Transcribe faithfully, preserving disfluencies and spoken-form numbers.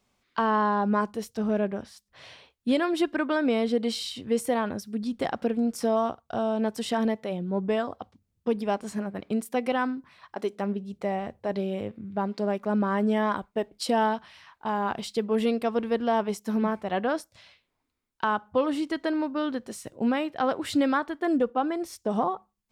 a máte z toho radost. Jenomže problém je, že když vy se ráno zbudíte a první, co, na co šáhnete, je mobil a podíváte se na ten Instagram a teď tam vidíte, tady vám to lajkla Máňa a Pepča a ještě Boženka odvedla a vy z toho máte radost a položíte ten mobil, jdete se umýt, ale už nemáte ten dopamin z toho,